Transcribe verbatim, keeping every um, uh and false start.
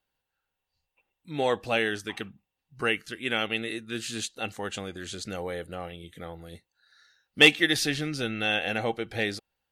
more players that could break through. You know, I mean, it, there's just, unfortunately, there's just no way of knowing. You can only make your decisions and uh, and I hope it pays.